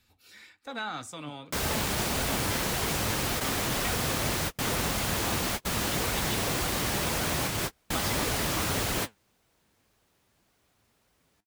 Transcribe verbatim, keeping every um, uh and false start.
ただ、その、